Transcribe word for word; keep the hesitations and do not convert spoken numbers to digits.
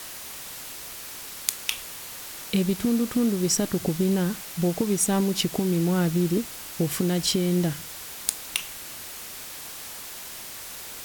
ebitundutundu bisatu ku bina bw'okubisaamu kikumi mu abiri ofuna kyenda.